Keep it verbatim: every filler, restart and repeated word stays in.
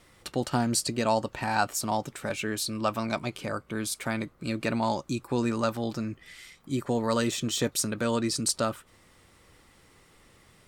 multiple times to get all the paths and all the treasures and leveling up my characters, trying to, you know, get them all equally leveled and equal relationships and abilities and stuff.